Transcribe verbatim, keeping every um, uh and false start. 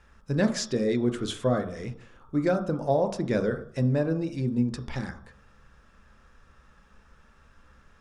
The next day, which was Friday, we got them all together and met in the evening to pack.